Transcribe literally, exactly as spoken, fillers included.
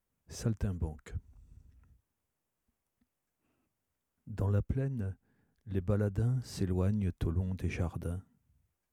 Saltimbanque. Dans la plaine, les baladins s'éloignent au long des jardins.